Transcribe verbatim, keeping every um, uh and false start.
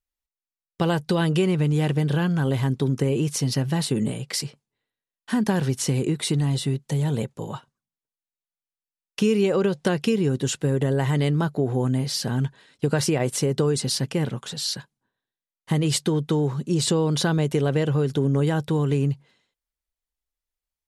Palattuaan Genevenjärven rannalle hän tuntee itsensä väsyneeksi. Hän tarvitsee yksinäisyyttä ja lepoa. Kirje odottaa kirjoituspöydällä hänen makuuhuoneessaan, joka sijaitsee toisessa kerroksessa. Hän istuutuu isoon sametilla verhoiltuun nojatuoliin